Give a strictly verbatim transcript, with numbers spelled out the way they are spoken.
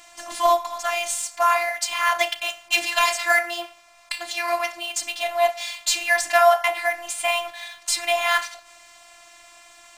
The vocals I aspire to have, like, if you guys heard me, if you were with me to begin with two years ago and heard me sing two and a half